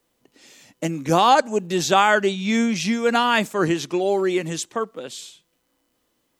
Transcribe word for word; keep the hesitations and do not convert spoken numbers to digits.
And God would desire to use you and I for His glory and His purpose.